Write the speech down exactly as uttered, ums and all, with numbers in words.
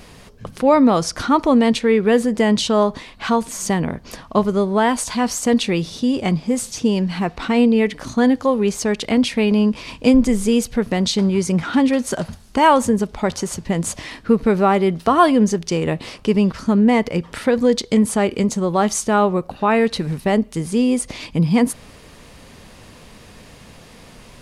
foremost complementary residential health center. Over the last half century, he and his team have pioneered clinical research and training in disease prevention using hundreds of thousands of participants who provided volumes of data, giving Clement a privileged insight into the lifestyle required to prevent disease, enhance